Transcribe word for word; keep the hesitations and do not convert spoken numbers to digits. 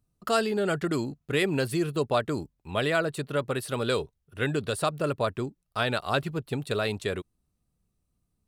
సమకాలీన నటుడు ప్రేమ్ నజీర్తో పాటు మలయాళ చిత్ర పరిశ్రమలో రెండు దశాబ్దాల పాటు ఆయన ఆధిపత్యం చెలాయించారు.